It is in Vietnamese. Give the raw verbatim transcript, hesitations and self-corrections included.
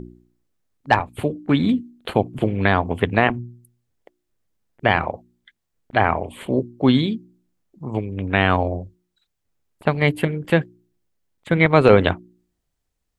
Đảo Phú Quý thuộc vùng nào của Việt Nam? Đảo Đảo Phú Quý vùng nào? Sao nghe chưa chưa chưa nghe bao giờ nhỉ?